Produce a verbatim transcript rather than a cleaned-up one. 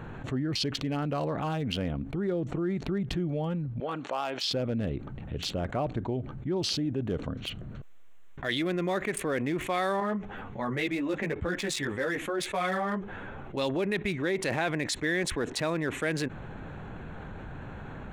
for your sixty-nine dollars eye exam. three oh three, three two one, one five seven eight. At Stack Optical, you'll see the difference. Are you in the market for a new firearm, or maybe looking to purchase your very first firearm? Well, wouldn't it be great to have an experience worth telling your friends and